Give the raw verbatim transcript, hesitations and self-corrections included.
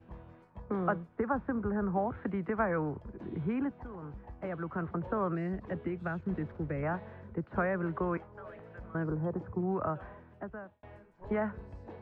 Mm. Og det var simpelthen hårdt, fordi det var jo hele tiden, at jeg blev konfronteret med, at det ikke var, som det skulle være. Det tøj, jeg ville gå i, jeg ville have det skue, og altså, ja,